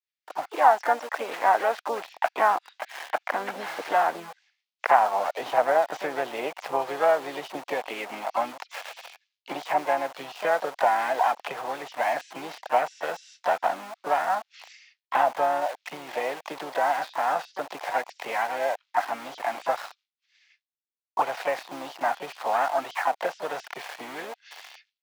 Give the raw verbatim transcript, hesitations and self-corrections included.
Ja, ganz okay. Ja, läuft gut. Ja, kann mich nicht beklagen. Caro, ich habe so überlegt, worüber will ich mit dir reden. Und mich haben deine Bücher total abgeholt. Ich weiß nicht, was es daran war, aber die Welt, die du da erschaffst und die Charaktere haben mich einfach oder flashen mich nach wie vor. Und ich hatte so das Gefühl,